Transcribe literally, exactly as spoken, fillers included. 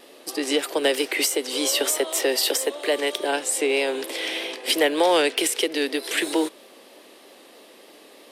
De dire qu'on a vécu cette vie sur cette, sur cette planète-là, c'est euh, finalement, euh, qu'est-ce qu'il y a de, de plus beau ?